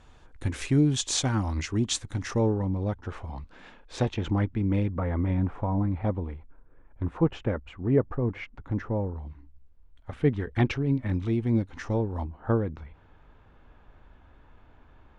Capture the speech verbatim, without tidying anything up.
Confused sounds reached the control room electrophone, such as might be made by a man falling heavily, and footsteps reapproached the control room, a figure entering and leaving the control room hurriedly.